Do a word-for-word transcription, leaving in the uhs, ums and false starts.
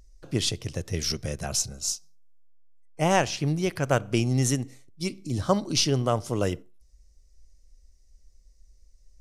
bir şekilde tecrübe edersiniz. Eğer şimdiye kadar beyninizin bir ilham ışığından fırlayıp